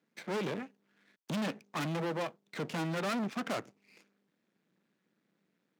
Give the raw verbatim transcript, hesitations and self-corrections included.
Şöyle, yine anne baba kökenleri aynı fakat